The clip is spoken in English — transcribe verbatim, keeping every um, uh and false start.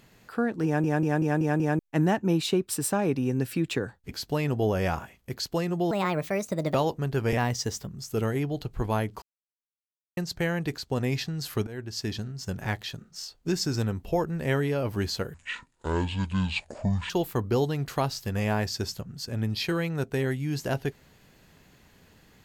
currently on, on, on, on, on, on, and that may shape society in the future. Explainable A I. Explainable A I refers to the development of A I systems that are able to provide transparent explanations for their decisions and actions. This is an important area of research, as it is crucial for building trust in A I systems and ensuring that they are used ethically.